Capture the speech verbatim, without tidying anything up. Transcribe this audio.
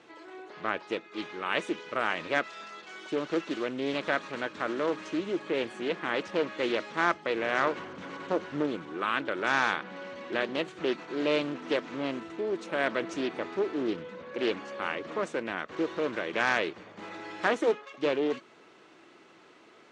บาดเจ็บอีกหลายสิบรายนะครับช่วงธุรกิจวันนี้นะครับธนาคารโลกชี้ยูเครนเสียหายเชิงกายภาพไปแล้ว หกหมื่น ล้านดอลลาร์และ Netflix เล็งเก็บเงินผู้แชร์บัญชีกับผู้อื่นเตรียมฉายโฆษณาเพื่อเพิ่มรายได้ท้ายสุดอย่าลืม